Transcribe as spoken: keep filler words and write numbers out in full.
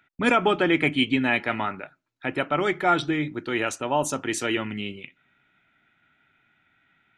Мы работали как единая команда, хотя порой каждый в итоге оставался при своем мнении.